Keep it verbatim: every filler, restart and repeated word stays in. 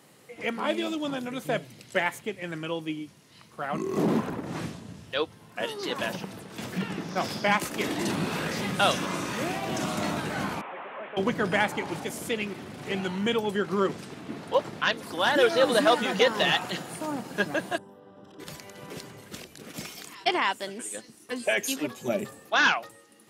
Am I the only one that noticed that basket in the middle of the crowd? Nope, I didn't see a basket. No, basket. Oh. Like a wicker basket was just sitting in the middle of your group. Well, I'm glad I was able to help you get that. It happens. Excellent play. Wow.